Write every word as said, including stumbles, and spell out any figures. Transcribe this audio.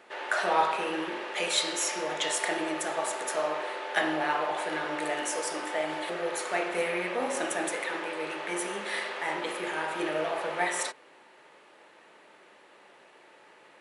clerking patients who are just coming into hospital unwell off an ambulance or something. The ward's quite variable. Sometimes it can be really busy, and um, if you have, you know, a lot of arrest